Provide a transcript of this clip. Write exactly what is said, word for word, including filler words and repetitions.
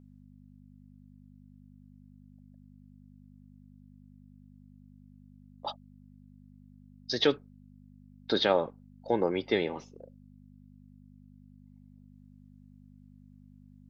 あ、それちょっとじゃあ、今度見てみますね。